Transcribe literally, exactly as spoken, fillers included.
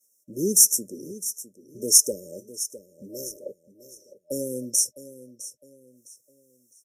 needs to be this guy, this guy now. And, and, and,